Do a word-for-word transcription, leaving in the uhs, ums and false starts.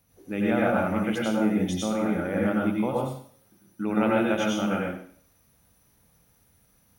Deiadar manifestaldien historia emanaldikoz, lurraldetasunaren